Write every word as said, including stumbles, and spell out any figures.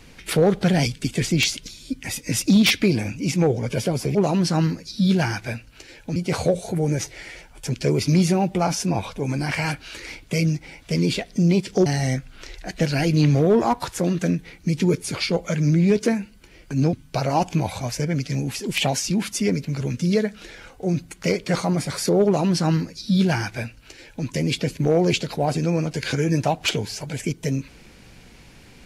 Die Vorbereitung, das ist ein Einspielen ins Malen, das ist also langsam einleben. Und nicht der Kochen, wo es zum Teil ein Mise en place macht, wo man nachher, dann, dann ist nicht äh, der reine Malakt, sondern man tut sich schon ermüden, noch parat machen, also eben mit dem auf, auf Chassis aufziehen, mit dem Grundieren. Und da, da kann man sich so langsam einleben. Und dann ist das Malen ist dann quasi nur noch der krönende Abschluss. Aber es gibt dann